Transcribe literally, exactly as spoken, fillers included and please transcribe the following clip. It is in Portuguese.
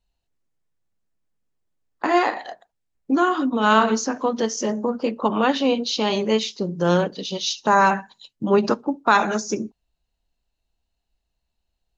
É normal isso acontecer, porque como a gente ainda é estudante, a gente está muito ocupado, assim,